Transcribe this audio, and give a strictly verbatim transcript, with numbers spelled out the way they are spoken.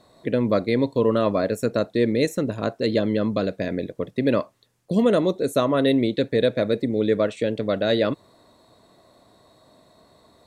ඉටම වගේම කොරුණා වෛරස තත්ත්වය මේ සඳහාත් යම් යම් බලපෑම් එල්ල කොට තිබෙනවා. කොහොම නමුත් සාමාන්‍යයෙන් මීට පෙර පැවති මූල්‍ය වර්ෂයන්ට වඩා යම්